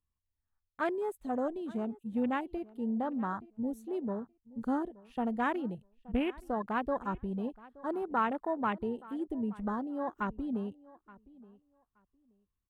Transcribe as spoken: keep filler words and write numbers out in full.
અન્ય સ્થળોની જેમ યુનાઇટેડ કિંગડમમાં મુસ્લિમો ઘર શણગારીને, ભેટ સોગાદો આપીને અને બાળકો માટે ઈદ મિજબાનીઓ આપીને